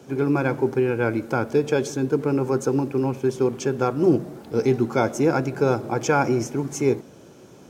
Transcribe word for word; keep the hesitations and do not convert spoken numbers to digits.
De mare acoperire realitate, ceea ce se întâmplă în învățământul nostru este orice, dar nu educație, adică acea instrucție